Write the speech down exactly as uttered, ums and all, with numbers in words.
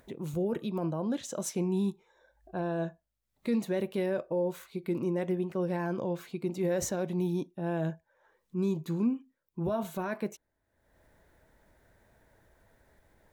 voor iemand anders. Als je niet uh, kunt werken of je kunt niet naar de winkel gaan of je kunt je huishouden niet, uh, niet doen. Wat vaak het